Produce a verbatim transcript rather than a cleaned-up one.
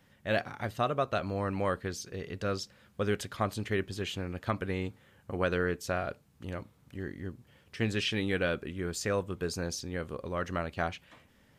And I, I've thought about that more and more because it, it does, whether it's a concentrated position in a company or whether it's, uh, you know, you're, you're transitioning, you're at a, you're a sale of a business and you have a large amount of cash.